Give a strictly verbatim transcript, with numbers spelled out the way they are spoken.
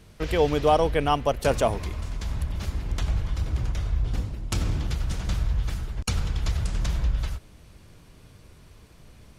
के उम्मीदवारों के नाम पर चर्चा होगी।